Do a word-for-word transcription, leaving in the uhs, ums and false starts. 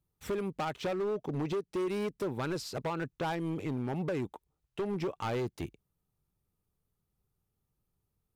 Film پاٹھشالہُک مجھے تیری تہٕ ونس اپان اے ٹائم ان ممبئیُک تم جو آئے تھے۔